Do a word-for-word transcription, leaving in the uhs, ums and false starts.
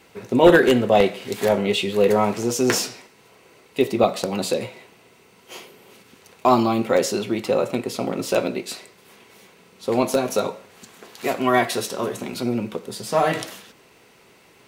the motor in the bike if you're having issues later on, because this is fifty bucks, I want to say. Online prices, retail I think is somewhere in the seventies. So once that's out, got more access to other things. I'm going to put this aside.